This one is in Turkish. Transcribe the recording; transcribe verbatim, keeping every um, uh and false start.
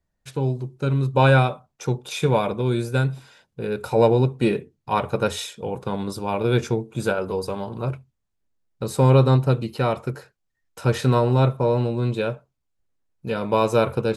İşte olduklarımız bayağı çok kişi vardı. O yüzden e, kalabalık bir arkadaş ortamımız vardı ve çok güzeldi o zamanlar. E, Sonradan tabii ki artık taşınanlar falan olunca ya bazı arkadaş